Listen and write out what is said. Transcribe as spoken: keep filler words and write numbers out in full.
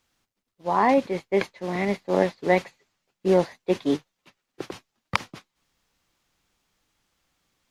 Why does this Tyrannosaurus Rex feel sticky?